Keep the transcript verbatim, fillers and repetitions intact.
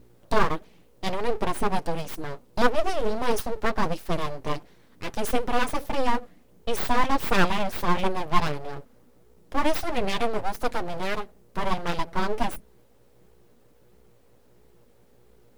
en una empresa de turismo. La vida en Lima es un poco diferente. Aquí siempre hace frío y solo sale el sol en el verano. Por eso en enero me gusta caminar por el malecón que